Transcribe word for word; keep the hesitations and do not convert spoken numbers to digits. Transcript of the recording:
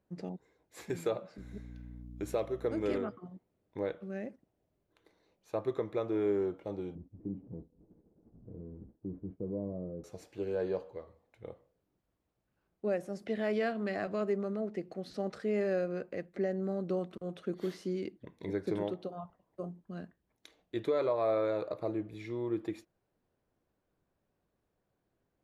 Longtemps. C'est ça. Et c'est un peu comme, OK, heu marrant. ouais. Ouais. C'est un peu comme plein de plein de heu, faut faut savoir, heu, s'inspirer ailleurs quoi, tu vois? Ouais, s'inspirer ailleurs, mais avoir des moments où tu es concentré, heu et pleinement dans ton truc aussi, c'est tout Exactement. autant important, ouais. Et toi alors, heu, à part le bijou, le tex